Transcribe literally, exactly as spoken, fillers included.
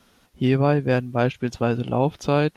Hierbei werden beispielsweise Laufzeit,